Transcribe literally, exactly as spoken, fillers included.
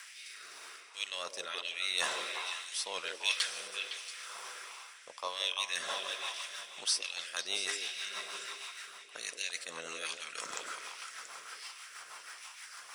باللغة العربية أصول الفقه وقواعده مصطلح الحديث غير ذلك من أنواع العلوم.